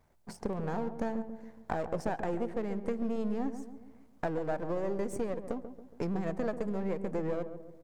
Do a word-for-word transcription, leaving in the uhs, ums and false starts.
astronauta, hay, o sea, hay diferentes líneas a lo largo del desierto. Imagínate la tecnología que debió